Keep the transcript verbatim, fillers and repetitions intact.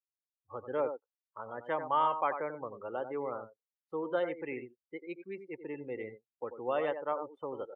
भद्रक हांगाच्या माँ पाटण मंगला देवळांत चवदा एप्रील ते एकवीस एप्रील मेरेन पटुआ यात्रा उत्सव जाता।